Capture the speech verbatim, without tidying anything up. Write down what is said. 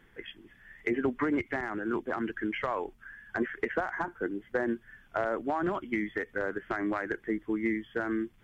is it'll bring it down a little bit under control. And if, if that happens, then uh, why not use it uh, the same way that people use um,